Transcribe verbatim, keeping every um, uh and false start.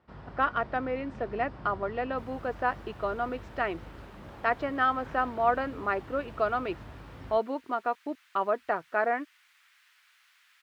म्हाका आतां मेरेन सगळ्यांत आवडलेलो बूक आसा इकॉनॉमिक्स टायम्स. ताचें नांव आसा मॉडर्न मायक्रो इकॉनॉमिक्स. हो बूक म्हाका खूब आवडटा कारण